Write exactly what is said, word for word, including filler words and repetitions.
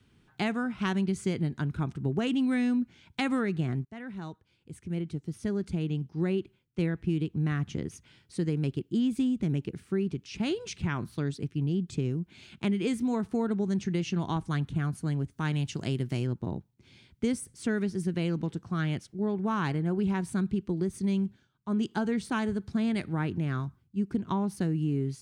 ever having to sit in an uncomfortable waiting room ever again. BetterHelp is committed to facilitating great therapeutic matches. So they make it easy, they make it free to change counselors if you need to, and it is more affordable than traditional offline counseling with financial aid available. This service is available to clients worldwide. I know we have some people listening on the other side of the planet right now. You can also use